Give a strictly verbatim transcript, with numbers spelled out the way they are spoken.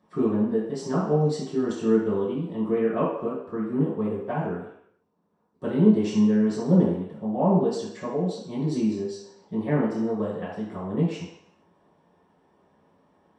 proven that this not only secures durability and greater output per unit weight of battery, but in addition there is eliminated a long list of troubles and diseases inherent in the lead-acid combination.